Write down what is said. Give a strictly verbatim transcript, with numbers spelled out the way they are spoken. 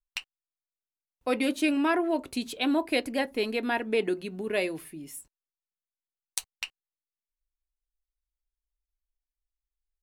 Odiochieng' mar wuok tich emoket ga thenge mar bedo gi bura e ofis.